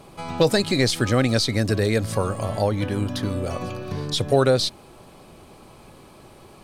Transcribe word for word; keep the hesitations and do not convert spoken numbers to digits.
Well, thank you guys for joining us again today and for uh, all you do to uh, support us.